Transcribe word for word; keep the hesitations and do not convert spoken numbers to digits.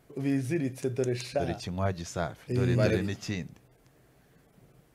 biziritse dore sha dore kinywa gisafi dore dore n'ikindi